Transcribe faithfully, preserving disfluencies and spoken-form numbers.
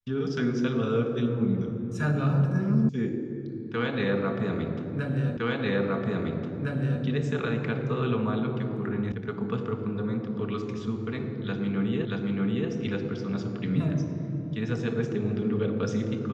Yo soy un salvador del mundo. Salvador del mundo. Sí. Te voy a leer rápidamente. Dale, Te voy a leer rápidamente. dale, dale. ¿Quieres erradicar todo lo malo que ocurre en el... Te preocupas profundamente por los que sufren, las minorías, las minorías y las personas oprimidas. ¿Quieres hacer de este mundo un lugar pacífico?